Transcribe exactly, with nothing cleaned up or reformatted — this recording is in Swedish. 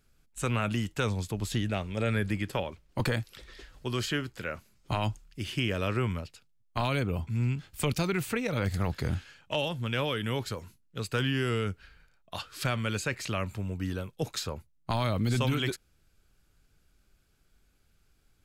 Så den här liten som står på sidan, men den är digital. Okej. Okay. Och då tjuter det. Ja. I hela rummet. Ja, det är bra. Mm. Förut hade du flera väckarklockor. Ja, men det har jag ju nu också. Jag ställer ju ja, fem eller sex larm på mobilen också. Ja, ja, men det, du, liksom...